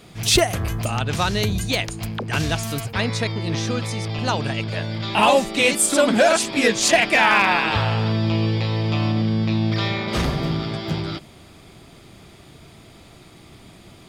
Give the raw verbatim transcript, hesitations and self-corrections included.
Check. Badewanne, yep. Dann lasst uns einchecken in Schulzis Plauderecke. Auf geht's zum Hörspielchecker!